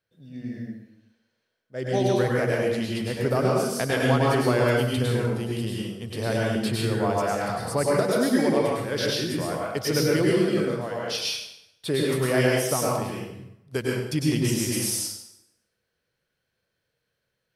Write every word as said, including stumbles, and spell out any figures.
You maybe direct that energy, connect with others, and then one is a way of internal thinking into how you materialize outcomes. Like, that's really what entrepreneurship is, right? It's an ability and approach to create something that didn't exist